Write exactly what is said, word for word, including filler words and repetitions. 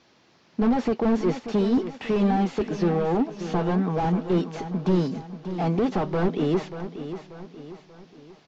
Number sequence is T three nine six zero seven one eight D and date of birth is